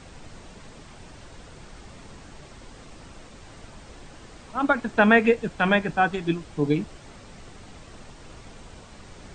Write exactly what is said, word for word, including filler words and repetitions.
हाँ, बट समय के समय के साथ ये विलुप्त हो गई।